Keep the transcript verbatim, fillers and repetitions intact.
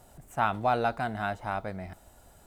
สามวันแล้วกันฮะช้าไปไหมครับ